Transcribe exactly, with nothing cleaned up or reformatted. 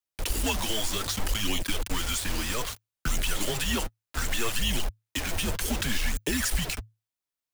Trois grands axes prioritaires pour les Sévria, le bien grandir, le bien vivre et le bien protéger. Elle explique.